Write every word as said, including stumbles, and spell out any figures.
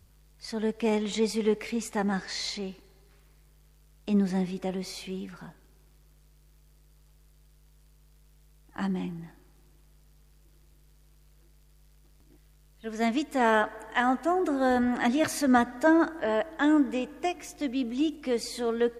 sur lequel Jésus le Christ a marché et nous invite à le suivre. Amen. Je vous invite à, à entendre, à lire ce matin euh, un des textes bibliques sur le,